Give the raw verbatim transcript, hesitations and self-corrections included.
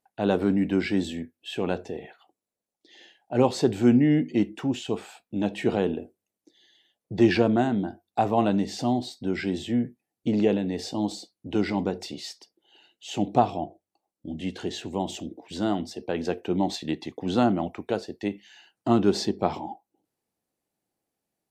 à la venue de Jésus sur la terre. Alors cette venue est tout sauf naturelle. Déjà même, avant la naissance de Jésus, il y a la naissance de Jean-Baptiste, son parent. On dit très souvent son cousin, on ne sait pas exactement s'il était cousin, mais en tout cas c'était un de ses parents.